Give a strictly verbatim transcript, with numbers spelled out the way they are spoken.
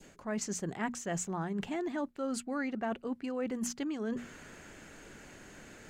Crisis and Access Line can help those worried about opioid and stimulant